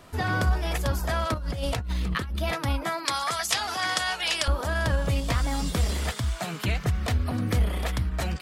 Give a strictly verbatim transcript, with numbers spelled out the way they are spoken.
Slowly, so slowly, I can't wait no more. So hurry, oh hurry. Dame un grr, un qué, un grr, un